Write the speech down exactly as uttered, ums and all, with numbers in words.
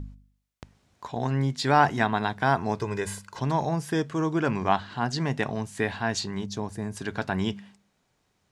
こんにちは、山中もとむです。この音声プログラムは初めて音声配信に挑戦する方に